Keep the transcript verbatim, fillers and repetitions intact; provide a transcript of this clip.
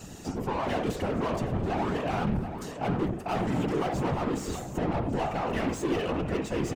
I just go right from there. Um, and I really like how it's full on blackout. You can see it on the pitch.